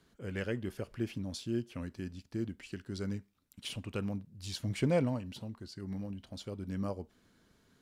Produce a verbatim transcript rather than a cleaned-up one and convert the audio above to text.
les règles de fair play financier qui ont été édictées depuis quelques années, qui sont totalement dysfonctionnelles. Hein. Il me semble que c'est au moment du transfert de Neymar au